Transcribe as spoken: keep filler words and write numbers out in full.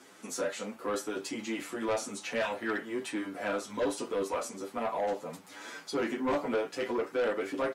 section. Of course, the T G Free Lessons channel here at YouTube has most of those lessons, if not all of them. So you're welcome to take a look there. But if you'd like